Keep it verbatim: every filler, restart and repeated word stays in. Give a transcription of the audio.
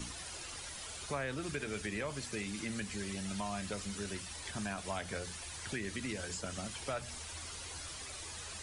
play a little bit of a video. Obviously, imagery in the mind doesn't really come out like a clear video so much, but